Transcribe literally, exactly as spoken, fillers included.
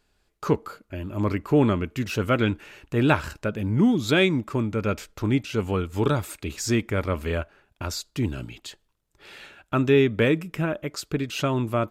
Cook, ein Amerikaner mit deutsche Weddeln, der lacht, dat er nu sein konnte, dat Tonitsche wohl wahrhaftig sicherer wär als Dynamit. An der Belgica-Expedition war